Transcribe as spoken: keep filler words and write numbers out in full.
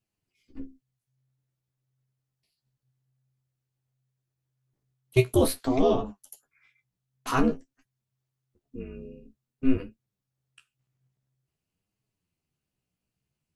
킥코스터 반 음, 음.